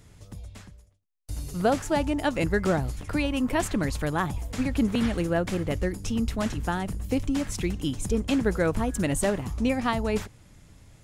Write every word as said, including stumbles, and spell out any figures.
Volkswagen of Inver Grove, creating customers for life. We are conveniently located at thirteen twenty-five fiftieth Street East in Inver Grove Heights, Minnesota, near Highway